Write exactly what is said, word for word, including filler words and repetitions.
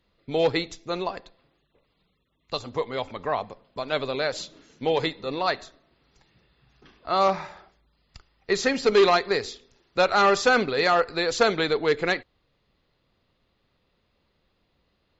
More heat than light. Doesn't put me off my grub, but nevertheless, more heat than light. Uh, it seems to me like this, that our assembly, our, the assembly that we're connected